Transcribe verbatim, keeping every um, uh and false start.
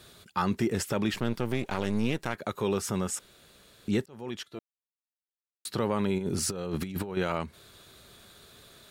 anti-establishmentový, ale nie tak ako el es en es. Je to volič, ktorý je frustrovaný z vývoja